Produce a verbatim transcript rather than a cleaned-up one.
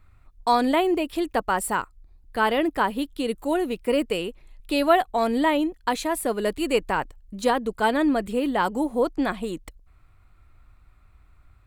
Online देखील तपासा, कारण काही किरकोळ विक्रेते केवळ ऑनलाईन अशा सवलती देतात ज्या दुकानांमध्ये लागू होत नाहीत.